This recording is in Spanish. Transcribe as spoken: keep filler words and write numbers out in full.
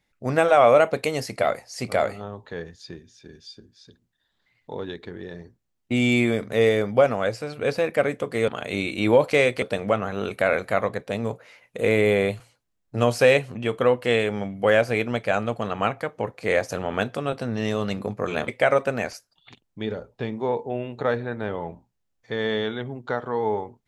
Una lavadora pequeña sí cabe, sí cabe. Ah, ok, sí, sí, sí, sí. Oye, qué bien. Y eh, bueno, ese es, ese es el carrito que yo... Y, y vos que, que tengo, bueno, es el, car- el carro que tengo. eh, no sé, yo creo que m- voy a seguirme quedando con la marca porque hasta el momento no he tenido ningún problema. ¿Qué carro tenés? Mira, tengo un Chrysler Neon. Él es un carro.